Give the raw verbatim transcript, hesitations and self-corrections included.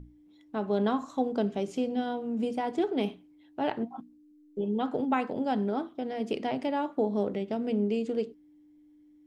Và vừa nó không cần phải xin ờ, visa trước này. Với lại nó nó cũng bay cũng gần nữa, cho nên chị thấy cái đó phù hợp để cho mình đi du lịch.